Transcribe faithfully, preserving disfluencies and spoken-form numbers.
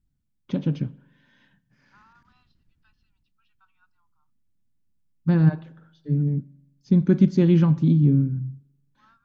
Tiens, tiens, tiens. Ah ouais, je l'ai vu passer, mais du coup, j'ai pas regardé encore. Bah, tu- c'est c'est une petite série gentille. euh.